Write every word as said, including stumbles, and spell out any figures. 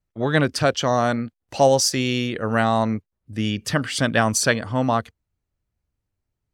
we're going to touch on policy around the ten percent down second home occupancy